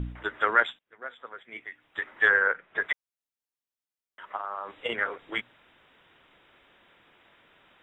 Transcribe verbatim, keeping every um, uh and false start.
the, the rest the rest of us need to, to, to, to um, you know, we